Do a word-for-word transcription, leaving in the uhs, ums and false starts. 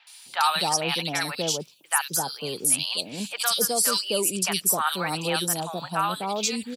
dollars, dollars a manager, which, which is absolutely insane. insane. It's also, it's also so easy to get surrounded meals at home with all of these.